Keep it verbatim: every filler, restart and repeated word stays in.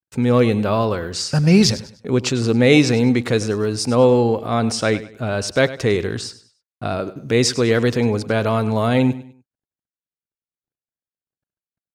million dollars. Amazing. Which is amazing because there was no on-site uh, spectators. Uh, basically, everything was bet online.